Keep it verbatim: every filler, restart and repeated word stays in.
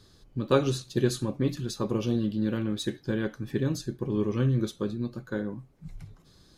Мы также с интересом отметили соображения Генерального секретаря Конференции по разоружению господина Токаева.